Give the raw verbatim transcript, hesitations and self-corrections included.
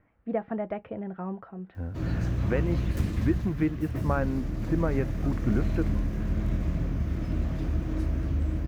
wieder von der Decke in den Raum kommt. Ja. Wenn ich wissen will, ist mein Zimmer jetzt gut gelüftet,